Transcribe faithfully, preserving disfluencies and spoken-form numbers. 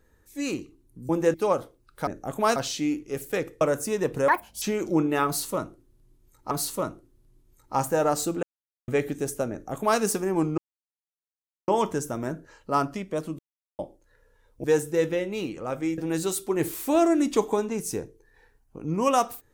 fi undetor. Acum și efect, împărăție de preoți și un neam sfânt. Am sfânt. Asta era sub Vechiul Testament. Acum haideți să venim în Noul Testament, la întâi Petru doi. Veți deveni, la viitor, Dumnezeu spune, fără nicio condiție. Nu la